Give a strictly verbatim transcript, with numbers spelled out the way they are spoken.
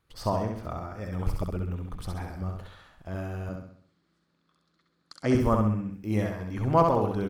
صايم، فيعني ما تقبل منهم مصالح الأعمال. آه أيضا يعني هو ما طول